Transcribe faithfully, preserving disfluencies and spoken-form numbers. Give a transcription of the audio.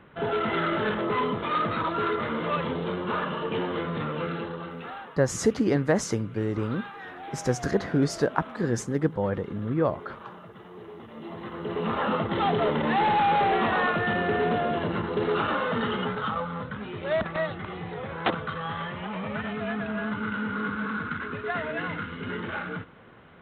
Das City Investing Building ist das dritthöchste abgerissene Gebäude in New York.